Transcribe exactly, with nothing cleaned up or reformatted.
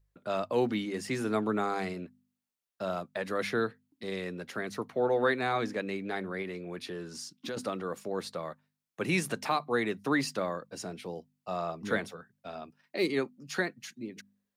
uh, Obi is he's the number nine uh, edge rusher in the transfer portal right now. He's got an eighty-nine rating, which is just under a four star. But he's the top rated three star essential um, yeah. transfer. Um, and, you know, tra- tra-